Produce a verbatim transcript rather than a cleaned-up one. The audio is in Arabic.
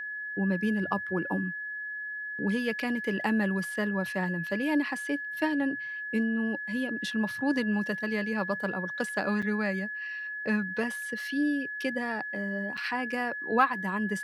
وما بين الأب والأم، وهي كانت الأمل والسلوى فعلًا، فليه أنا حسيت فعلًا إنه هي مش المفروض المتتالية ليها بطل أو القصة أو الرواية، آآ بس في كده آآ حاجة وعد عند